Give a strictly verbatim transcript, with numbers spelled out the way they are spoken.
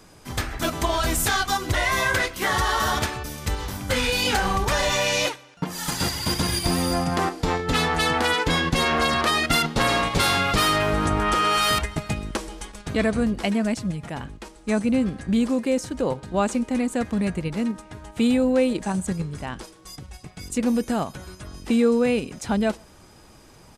The Voice of America, V O A. 여러분 안녕하십니까? 여기는 미국의 수도 워싱턴에서 보내드리는 V O A 방송입니다. 지금부터 V O A 저녁